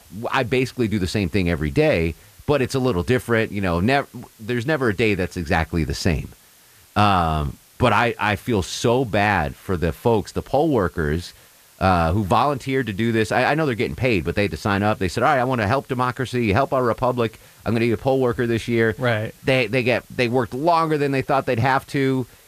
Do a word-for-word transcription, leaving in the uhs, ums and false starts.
I basically do the same thing every day, but it's a little different. You know, never, there's never a day that's exactly the same. Um, but I, I feel so bad for the folks, the poll workers uh, who volunteered to do this. I, I know they're getting paid, but they had to sign up. They said, all right, I want to help democracy, help our republic. I'm going to be a poll worker this year. Right. They they get they worked longer than they thought they'd have to.